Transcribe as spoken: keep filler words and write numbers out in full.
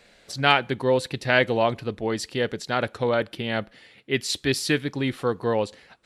It's not the girls could tag along to the boys camp. It's not a co-ed camp. It's specifically for girls.